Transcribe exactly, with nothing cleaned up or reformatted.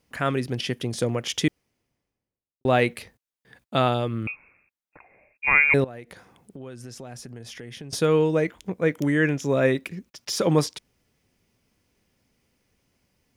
comedy's been shifting so much too. Like, um, like, was this last administration so like like weird and it's like it's almost